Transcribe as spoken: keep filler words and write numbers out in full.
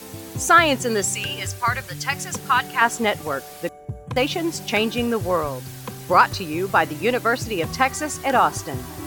Science in the Sea is part of the Texas Podcast Network, the stations changing the world. Brought to you by the University of Texas at Austin.